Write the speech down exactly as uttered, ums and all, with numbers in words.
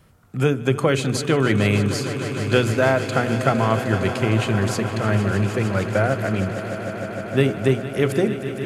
The the question still remains, does that time come off your vacation or sick time or anything like that? I mean, they, they if they